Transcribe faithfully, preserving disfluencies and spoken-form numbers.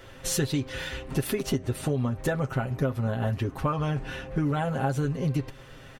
City defeated the former Democrat Governor Andrew Cuomo, who ran as an independent.